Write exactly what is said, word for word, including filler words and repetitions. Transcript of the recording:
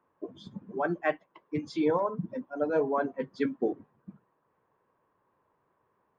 one at Incheon and another one at Gimpo.